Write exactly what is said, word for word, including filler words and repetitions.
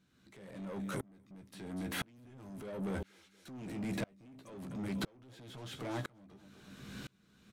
En ook met, met, met vrienden, hoewel we toen in die tijd niet over de methodes en zo spraken.